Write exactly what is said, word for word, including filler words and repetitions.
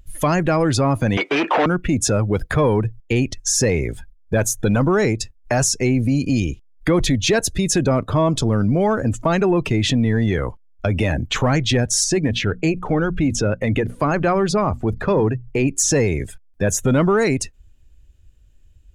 five dollars off any eight-corner pizza with code eight save. That's the number eight, S A V E. Go to jets pizza dot com to learn more and find a location near you. Again, try Jet's signature eight-corner pizza and get five dollars off with code eight save. That's the number eight,